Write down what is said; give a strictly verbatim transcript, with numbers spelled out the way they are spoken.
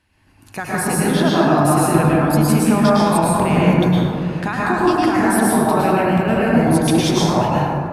Kako se država nosi prema muzici kao školskom predmetu? Kako i kada su otvorene prve muzičke škole?